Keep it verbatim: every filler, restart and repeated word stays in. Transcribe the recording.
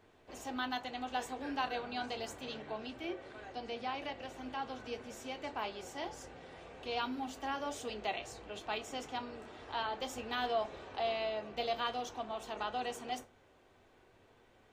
semana tenemos la segunda reunión del Steering Committee, donde ya hay representados diecisiete países que han mostrado su interés. Los países que han uh, designado eh, delegados como observadores en este